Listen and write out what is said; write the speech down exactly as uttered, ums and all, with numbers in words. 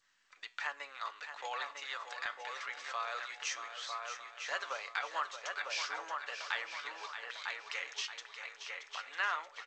depending on the quality of the M P three file you choose. That way I wanted to ensure that I really would be engaged. But now